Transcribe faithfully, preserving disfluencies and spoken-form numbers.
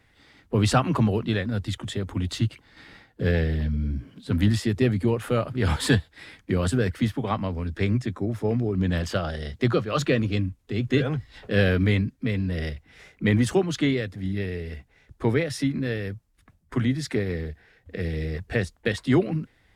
hvor vi sammen kommer rundt i landet og diskuterer politik. Øh, som Ville siger, det har vi gjort før. Vi har også, vi har også været quizprogrammer og vundet penge til gode formål, men altså, øh, det gør vi også gerne igen. Det er ikke det. Øh, men, men, øh, men vi tror måske, at vi øh, på hver sin øh, politiske øh, bastion